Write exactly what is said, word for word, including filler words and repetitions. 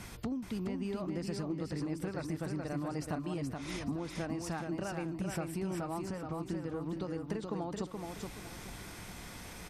punto y medio de ese segundo trimestre. Las cifras interanuales también muestran esa ralentización, un avance del Producto Interior Bruto del tres coma ocho